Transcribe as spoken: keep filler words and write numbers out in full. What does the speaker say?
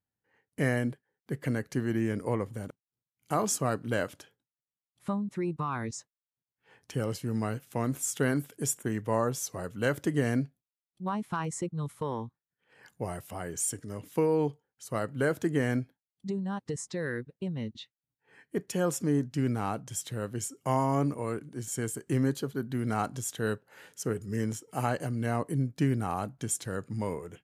and the connectivity and all of that. I'll swipe left. Phone three bars. Tells you my phone strength is three bars. Swipe left again. Wi-Fi signal full. Wi-Fi signal full. Swipe left again. Do not disturb image. It tells me do not disturb is on, or it says the image of the do not disturb. So it means I am now in do not disturb mode.